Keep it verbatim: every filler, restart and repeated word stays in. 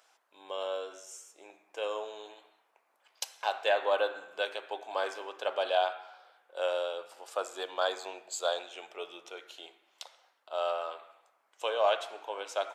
Mas, então, até agora, daqui a pouco mais eu vou trabalhar, uh, vou fazer mais um design de um produto aqui. Uh, foi ótimo conversar com